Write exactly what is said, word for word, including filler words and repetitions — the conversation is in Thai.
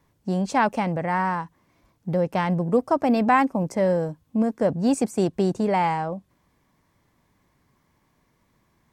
หญิงชาวแคนเบราโดยการบุกรุกเข้าไปในบ้านของเธอเมื่อเกือบยี่สิบสี่ปีที่แล้ว